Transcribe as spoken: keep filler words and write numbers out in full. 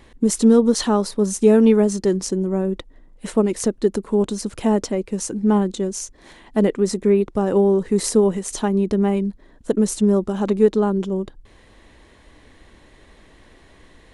Mister Milbur's house was the only residence in the road, if one accepted the quarters of caretakers and managers, and it was agreed by all who saw his tiny domain that Mister Milbur had a good landlord.